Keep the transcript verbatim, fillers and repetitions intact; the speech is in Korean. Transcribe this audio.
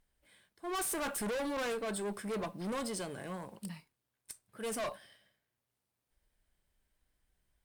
토마스가 들어옴으로 해가지고 그게 막 무너지잖아요. 네. 그래서